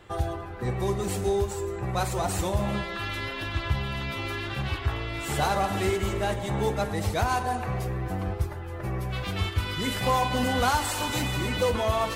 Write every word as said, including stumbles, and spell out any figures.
Depois do esforço, passo a som. Saro a ferida de boca fechada. E foco no laço de vida ou morte.